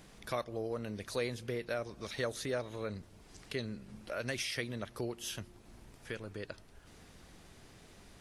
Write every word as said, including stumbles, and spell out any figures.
Carlone and the Clens better, they're healthier and getting a nice shine in their coats and fairly better.